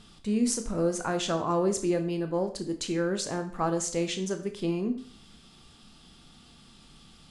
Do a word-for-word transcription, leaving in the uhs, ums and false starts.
Do you suppose I shall always be amenable to the tears and protestations of the king?